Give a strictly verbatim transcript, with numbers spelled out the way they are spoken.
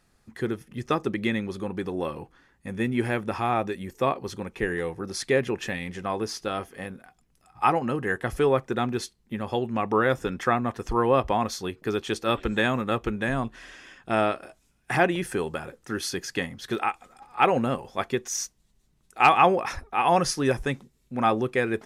could have, you thought the beginning was going to be the low, and then you have the high that you thought was going to carry over, the schedule change and all this stuff. And I don't know, Derek, I feel like that I'm just, you know, holding my breath and trying not to throw up, honestly, because it's just up and down and up and down. Uh, how do you feel about it through six games? Because I, I don't know. Like it's, I, I, I honestly, I think when I look at it